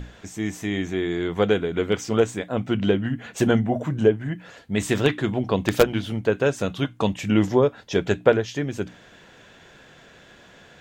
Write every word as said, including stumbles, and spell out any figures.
C'est, c'est, c'est, voilà, la, la version là, c'est un peu de l'abus, c'est même beaucoup de l'abus, mais c'est vrai que bon, quand t'es fan de Zuntata, c'est un truc, quand tu le vois, tu vas peut-être pas l'acheter, mais ça te